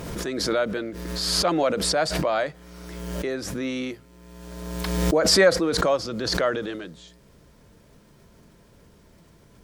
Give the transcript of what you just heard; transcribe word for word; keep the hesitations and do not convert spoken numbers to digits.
things that I've been somewhat obsessed by is the what C S Lewis calls the discarded image.